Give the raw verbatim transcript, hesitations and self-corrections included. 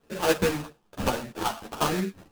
I've been